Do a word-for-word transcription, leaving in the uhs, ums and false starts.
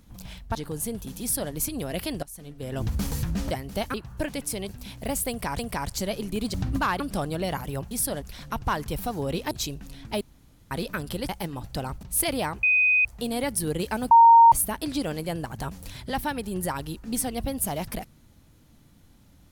Passaggi consentiti solo alle signore che indossano il velo. Protezione. Resta in, car- in carcere il dirigente Bari Antonio Lerario. I solo appalti e favori a C. Ai Bari anche le e Mottola. Serie A. I nerazzurri hanno il girone di andata. La fame di Inzaghi, bisogna pensare a cre-